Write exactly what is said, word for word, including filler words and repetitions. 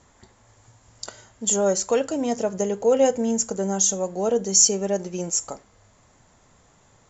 джой сколько метров далеко ли от минска до нашего города северодвинска